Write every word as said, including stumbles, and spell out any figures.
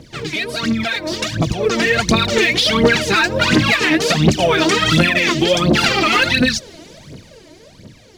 Get some max, I put them in a pot, make sure it's hot. Add some oil, let it boil.